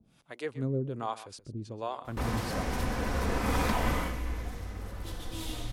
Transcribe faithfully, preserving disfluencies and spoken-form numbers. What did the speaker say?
I give Millard an office, but he's a law unto himself.